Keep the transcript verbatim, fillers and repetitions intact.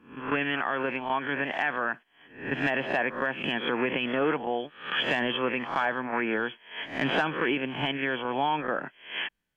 women are living longer than ever with metastatic breast cancer, with a notable percentage living five or more years, and some for even ten years or longer.